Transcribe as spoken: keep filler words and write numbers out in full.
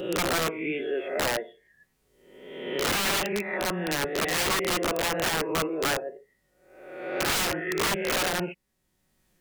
Lord Jesus Christ. As we come now to every day of our life, God, we come